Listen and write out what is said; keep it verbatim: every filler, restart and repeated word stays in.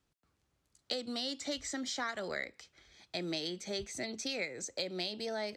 It may take some shadow work. It may take some tears. It may be like,